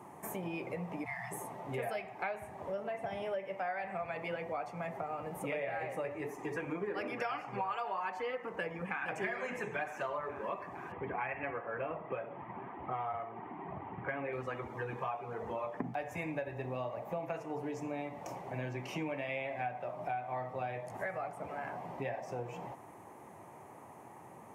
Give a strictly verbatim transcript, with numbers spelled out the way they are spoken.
see in theaters. Because yeah. like I was, wasn't I telling you like if I were at home I'd be like watching my phone and stuff yeah, like yeah. that. It's like it's it's a movie that like you don't want to watch it, but then you have apparently to. Apparently it's a bestseller book, which I had never heard of, but um, apparently it was like a really popular book. I'd seen that it did well at like film festivals recently, and there was a Q and A at the at ArcLight. Or I blocked some of that. Yeah, so.